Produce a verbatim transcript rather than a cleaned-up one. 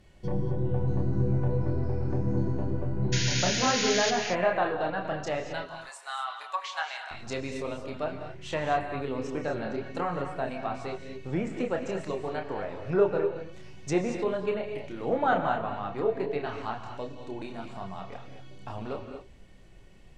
પંચમહાલ જિલ્લાના શહેરા તાલુકાના પંચાયતના કોંગ્રેસના વિપક્ષના નેતા જેબી સોલંકી પર શહેરા સિવિલ હોસ્પિટલ નજીક ત્રણ રસ્તાની પાસે વીસ થી પચીસ લોકોના ટોળાએ હુમલો કર્યો. જેબી સોલંકીને એટલો માર મારવામાં આવ્યો કે તેના હાથ પગ તોડી નાખવામાં આવ્યા. આ હુમલો